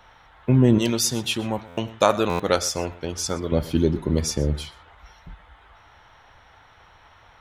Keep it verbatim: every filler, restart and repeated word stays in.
Um menino sentiu uma pontada no coração pensando na filha do comerciante.